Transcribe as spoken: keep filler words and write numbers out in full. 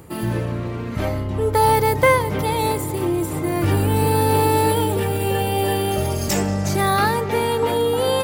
दर्द कैसी सही